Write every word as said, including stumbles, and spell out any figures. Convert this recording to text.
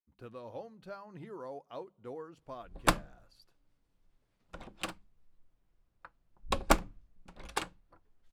to the Hometown Hero Outdoors Podcast.